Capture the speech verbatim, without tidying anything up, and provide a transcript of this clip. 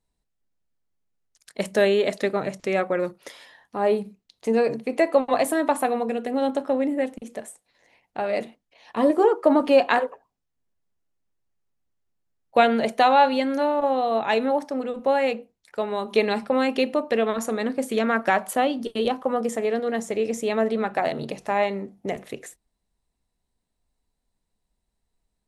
Estoy, estoy, con- estoy de acuerdo. Ay, siento que, viste, como eso me pasa, como que no tengo tantos cowines de artistas. A ver, algo como que al- cuando estaba viendo, ahí me gusta un grupo de como que no es como de K-pop, pero más o menos que se llama Katseye, y ellas como que salieron de una serie que se llama Dream Academy, que está en Netflix.